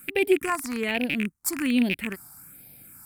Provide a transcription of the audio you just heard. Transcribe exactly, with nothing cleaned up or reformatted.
बेबायदि गाज्रि आरो ओंथि गैयि मोनथारो